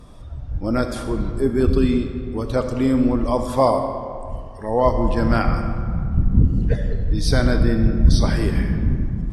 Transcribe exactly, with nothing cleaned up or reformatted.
ونتف الإبط وتقليم الأظفار، رواه الجماعة بسند صحيح.